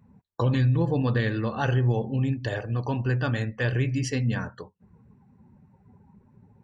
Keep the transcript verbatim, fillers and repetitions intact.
Con il nuovo modello arrivò un interno completamente ridisegnato.